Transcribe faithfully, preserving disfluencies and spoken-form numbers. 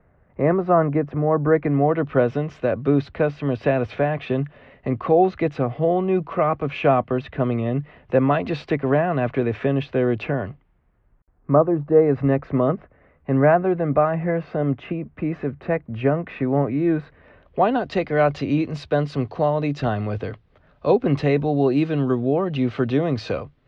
Amazon gets more brick-and-mortar presence that boosts customer satisfaction, and Kohl's gets a whole new crop of shoppers coming in that might just stick around after they finish their return. Mother's Day is next month, and rather than buy her some cheap piece of tech junk she won't use, why not take her out to eat and spend some quality time with her? OpenTable will even reward you for doing so.